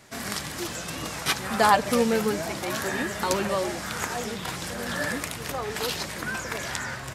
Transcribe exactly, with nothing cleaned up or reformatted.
Dark room आहे बोलते काहीतरी, आऊल बाऊल.